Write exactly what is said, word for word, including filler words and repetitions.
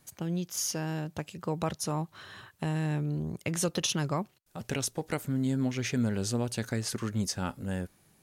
To nic takiego bardzo um, egzotycznego. A teraz popraw mnie, może się mylę. Zobacz, jaka jest różnica.